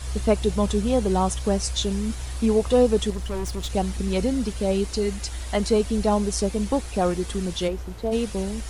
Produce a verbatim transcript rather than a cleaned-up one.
Affected not to hear the last question, he walked over to the place which Campany had indicated, and taking down the second book carried it to an adjacent table.